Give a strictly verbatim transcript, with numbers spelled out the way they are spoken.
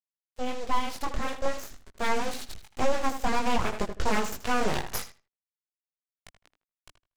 The engaged apartments furnished and have a survey at the price per lot.